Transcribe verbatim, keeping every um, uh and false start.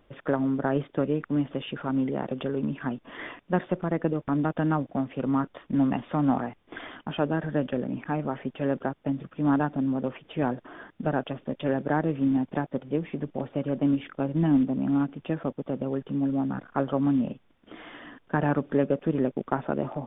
la umbra istoriei, cum este și familia regelui Mihai, dar se pare că deocamdată n-au confirmat nume sonore. Așadar, regele Mihai va fi celebrat pentru prima dată în mod oficial, dar această celebrare vine prea târziu și după o serie de mișcări neîndemnatice făcute de ultimul monarh al României, care a rupt legăturile cu Casa de Hohenzollern